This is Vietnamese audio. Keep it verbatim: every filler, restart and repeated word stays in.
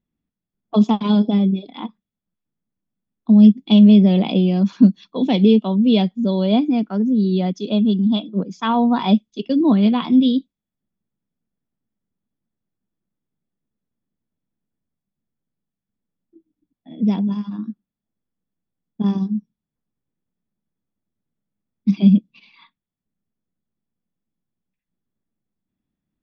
Không sao, không sao chị ạ. Ôi, em bây giờ lại ờ, cũng phải đi có việc rồi ấy, nên có gì ờ, chị em mình hẹn buổi sau vậy. Chị cứ ngồi với bạn đi. Dạ vâng, vâng.